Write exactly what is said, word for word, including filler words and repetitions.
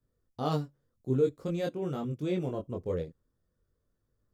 আহ কুলক্ষণীয়াটোৰ নামটোৱেই মনত নপৰে।